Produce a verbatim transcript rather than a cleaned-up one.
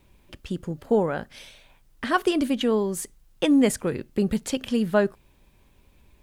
people poorer. Have the individuals in this group been particularly vocal?